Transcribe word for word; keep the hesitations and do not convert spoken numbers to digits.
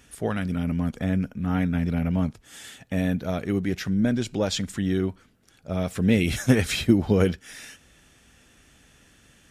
four ninety-nine a month and nine ninety-nine a month. And uh, it would be a tremendous blessing for you, uh, for me, if you would